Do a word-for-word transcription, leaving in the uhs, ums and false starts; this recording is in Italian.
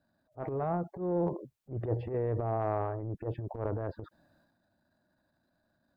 Parlato, mi piaceva e mi piace ancora adesso